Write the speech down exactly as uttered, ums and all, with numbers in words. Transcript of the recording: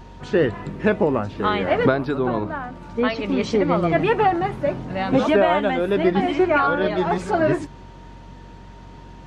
Şey, hep olan şey. Aynen. Yani. Evet, bence de onu. Değişik bir şey mi alalım? Ya bir beğenmezsek? İşte aynen öyle bir risk. Öyle bir risk.